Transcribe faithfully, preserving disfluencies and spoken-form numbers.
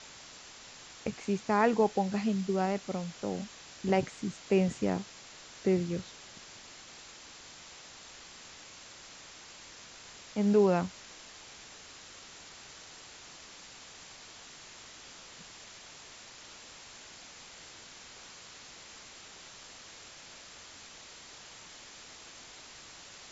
exista algo, pongas en duda de pronto la existencia de Dios. En duda.